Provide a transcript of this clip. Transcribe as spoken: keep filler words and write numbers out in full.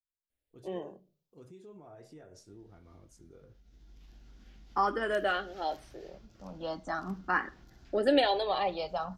我记得嗯，我听说马来西亚的食物还蛮好吃的。哦，对对对，很好吃，那种椰浆饭，我是没有那么爱椰浆